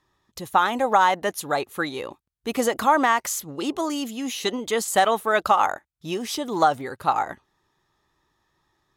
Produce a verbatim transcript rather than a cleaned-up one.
to find a ride that's right for you. Because at CarMax, we believe you shouldn't just settle for a car. You should love your car.